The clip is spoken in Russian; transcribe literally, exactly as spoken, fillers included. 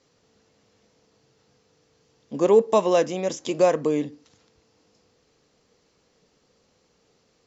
группа владимирский горбыль